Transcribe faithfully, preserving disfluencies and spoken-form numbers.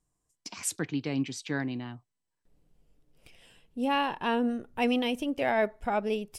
desperately dangerous journey now. Yeah, um, I mean, I think there are probably